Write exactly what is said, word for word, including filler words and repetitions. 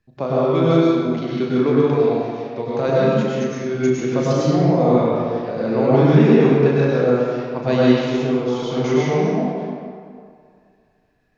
Pas besoin qu'il te bloque dans, dans ta vie, tu, tu, peux, tu peux facilement euh, l'enlever, ou peut-être euh, travailler sur, sur le changement.